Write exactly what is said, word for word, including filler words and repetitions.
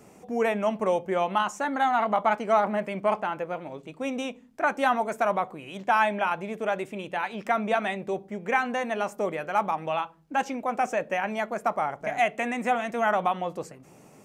oppure non proprio, ma sembra una roba particolarmente importante per molti, quindi trattiamo questa roba qui. Il Time l'ha addirittura definita il cambiamento più grande nella storia della bambola da cinquantasette anni a questa parte. È tendenzialmente una roba molto semplice.